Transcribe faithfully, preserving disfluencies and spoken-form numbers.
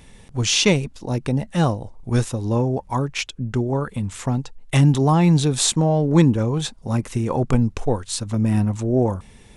was shaped like an L with a low arched door in front and lines of small windows like the open ports of a man of war.